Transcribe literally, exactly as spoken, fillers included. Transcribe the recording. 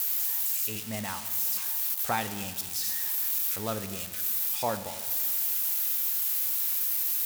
Eight men out. Pride of the Yankees. For love of the game. Hardball.